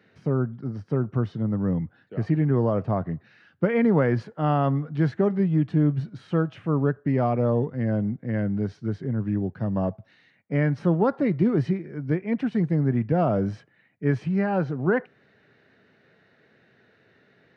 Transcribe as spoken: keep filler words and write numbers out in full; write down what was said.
third the third person in the room because yeah. he didn't do a lot of talking. But anyways, um, just go to the YouTubes, search for Rick Beato, and and this this interview will come up. And so what they do is he the interesting thing that he does is he has Rick